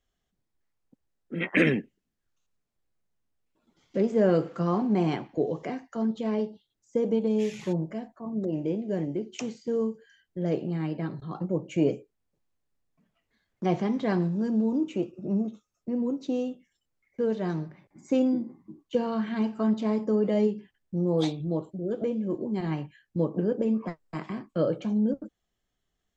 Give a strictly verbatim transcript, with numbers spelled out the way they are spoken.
Bấy giờ có mẹ của các con trai Zê-bê-đê cùng các con mình đến gần Đức Chúa Giêsu, lạy Ngài đặng hỏi một chuyện. Ngài phán rằng, ngươi muốn chuyện ngươi muốn chi? Thưa rằng, xin cho hai con trai tôi đây ngồi một đứa bên hữu Ngài, một đứa bên tả ở trong nước.